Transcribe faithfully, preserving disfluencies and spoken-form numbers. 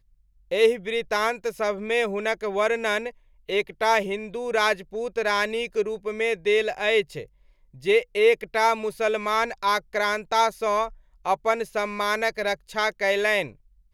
एहि वृतान्तसभमे हुनक वर्णन एक टा हिन्दू राजपूत रानीक रूपमे देल अछि जे एक टा मुसलमान आक्रान्तासँ अपन सम्मानक रक्षा कयलनि।